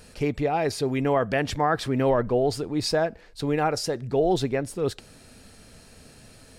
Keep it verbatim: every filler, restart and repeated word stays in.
K P Is. So we know our benchmarks, we know our goals that we set. So we know how to set goals against those